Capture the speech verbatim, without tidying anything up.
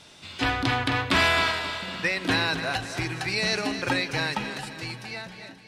De nada sirvieron regaños ni viajes.